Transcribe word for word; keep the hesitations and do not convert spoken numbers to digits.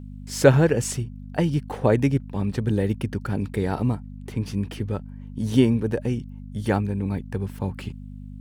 ꯁꯍꯔ ꯑꯁꯤ ꯑꯩꯒꯤ ꯈ꯭ꯋꯥꯏꯗꯒꯤ ꯄꯥꯝꯖꯕ ꯂꯥꯏꯔꯤꯛꯀꯤ ꯗꯨꯀꯥꯟ ꯀꯌꯥ ꯑꯃ ꯊꯤꯡꯖꯤꯟꯈꯤꯕ ꯌꯦꯡꯕꯗ ꯑꯩ ꯌꯥꯝꯅ ꯅꯨꯡꯉꯥꯏꯇꯕ ꯐꯥꯎꯈꯤ꯫